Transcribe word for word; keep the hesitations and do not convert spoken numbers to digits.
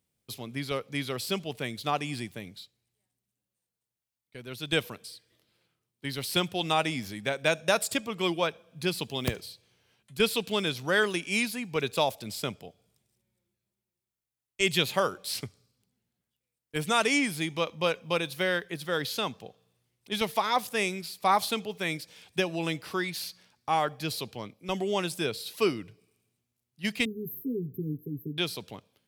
This one, these are these are simple things, not easy things. Okay, there's a difference. These are simple, not easy. That that that's typically what discipline is. Discipline is rarely easy, but it's often simple. It just hurts. It's not easy, but but but it's very it's very simple. These are five things, five simple things that will increase our discipline. Number one is this: food. You can use food to increase your discipline.